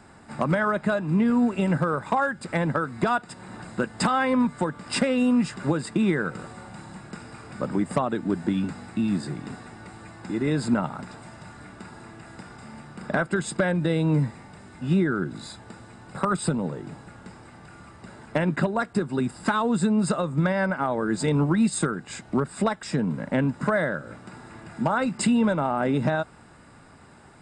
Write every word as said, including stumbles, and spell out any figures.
America knew in her heart and her gut the time for change was here. But we thought it would be easy. It is not. After spending years, personally and collectively, thousands of man-hours in research, reflection, and prayer, my team and I have